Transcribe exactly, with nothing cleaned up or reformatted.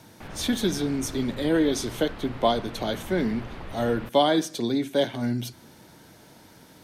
Citizens in areas affected by the typhoon are advised to leave their homes